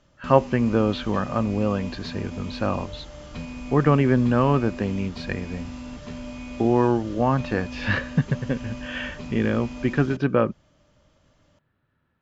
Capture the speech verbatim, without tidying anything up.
helping those who are unwilling to save themselves, or don't even know that they need saving, or want it, you know, because it's about